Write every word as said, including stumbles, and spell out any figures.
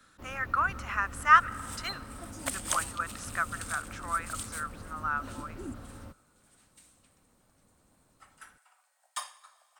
They are going to have salmon, too, the boy who had discovered about Troy observed in a loud voice.